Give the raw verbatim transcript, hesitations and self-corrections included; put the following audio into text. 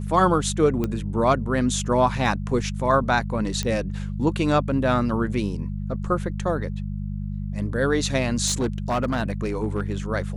Farmer stood with his broad-brimmed straw hat pushed far back on his head, looking up and down the ravine, a perfect target. And Barry's hands slipped automatically over his rifle.